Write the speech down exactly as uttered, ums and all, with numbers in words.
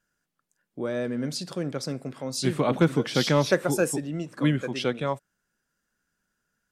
Ouais, mais même si tu trouves une personne compréhensive, faut, après, il faut que chacun. Chaque personne a ses limites. Oui, mais il faut que chacun.